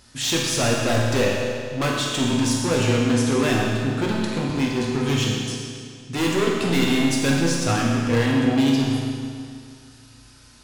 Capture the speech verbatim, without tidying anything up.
shipside that day, much to the displeasure of Mister Land, who couldn't complete his provisions. The adroit Canadian spent his time preparing the meat and